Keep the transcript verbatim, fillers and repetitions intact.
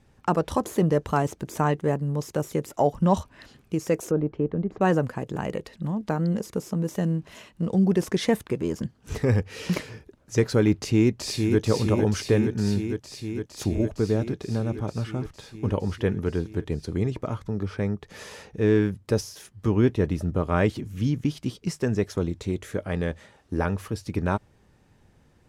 aber trotzdem der Preis bezahlt werden muss, dass jetzt auch noch die Sexualität und die Zweisamkeit leidet. Ne? Dann ist das so ein bisschen ein ungutes Geschäft gewesen. Sexualität wird ja unter Umständen zu hoch bewertet in einer Partnerschaft. Unter Umständen wird, wird dem zu wenig Beachtung geschenkt. Das berührt ja diesen Bereich. Wie wichtig ist denn Sexualität für eine langfristige Nachhaltigkeit?